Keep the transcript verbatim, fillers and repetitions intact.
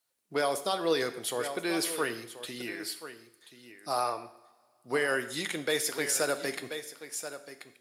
well, it's not really open source, well, but it is free source, to use. Free to use. Um, where you can basically set up a basically set up a